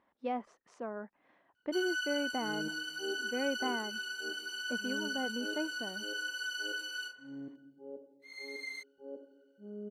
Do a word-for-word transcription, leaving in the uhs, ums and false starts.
Yes, sir, but it is very bad, very bad, if you will let me say so.